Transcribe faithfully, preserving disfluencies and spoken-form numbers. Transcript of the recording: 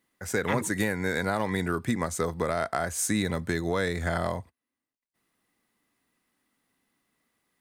I said, once again, and I don't mean to repeat myself, but I, I see in a big way how